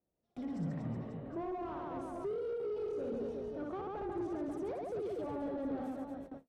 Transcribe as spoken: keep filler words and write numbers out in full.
Boah, das sieht riesig. Da kommt man sich ganz witzig vor, wenn das